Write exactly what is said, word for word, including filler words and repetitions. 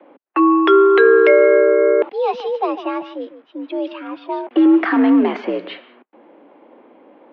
你有新版消息，请注意查收。Incoming message.